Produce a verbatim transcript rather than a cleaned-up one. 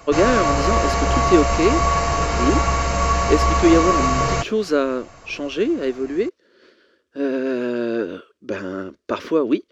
Regarde en me disant, est-ce que tout est OK? Oui. Est-ce qu'il peut y avoir une petite chose à changer, à évoluer? Heu, ben, parfois oui.